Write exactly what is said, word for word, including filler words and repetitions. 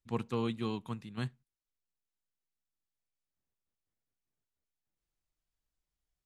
importó y yo continué.